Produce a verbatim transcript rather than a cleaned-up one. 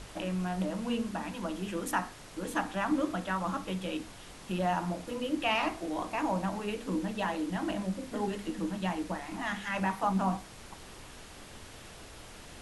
em để nguyên bản như vậy, chỉ rửa sạch rửa sạch ráo nước mà cho vào hấp cho chị. Thì một cái miếng cá của cá hồi Na Uy thường nó dày, nếu mà em mua khúc đuôi thì thường nó dày khoảng hai ba phân thôi.